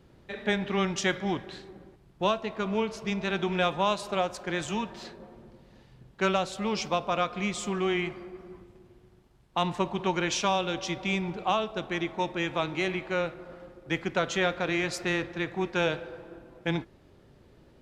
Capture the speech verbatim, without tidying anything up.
Pentru început, poate că mulți dintre dumneavoastră ați crezut că la slujba Paraclisului am făcut o greșeală citind altă pericopă evanghelică decât aceea care este trecută în